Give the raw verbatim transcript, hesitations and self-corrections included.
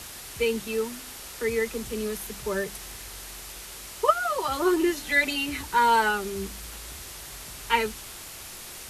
Thank you for your continuous support Woo! along this journey. Um, I've